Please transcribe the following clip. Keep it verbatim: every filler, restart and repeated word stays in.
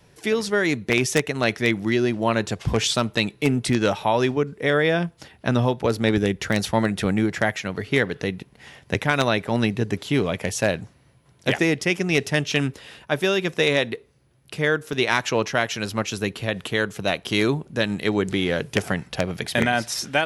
feels very basic and like they really wanted to push something into the Hollywood area, and the hope was maybe they'd transform it into a new attraction over here, but they they kind of like only did the queue, like I said. If yeah. they had taken the attention, I feel like if they had cared for the actual attraction as much as they had cared for that queue, then it would be a different type of experience. And that's